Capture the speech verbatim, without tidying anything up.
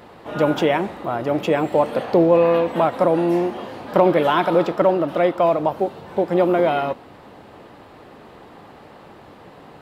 dòng chén và dòng chén quạt từ tua và crom crom cái lá cả đôi chỉ crom tận tây co rồi bỏ buộc buộc cái nhôm này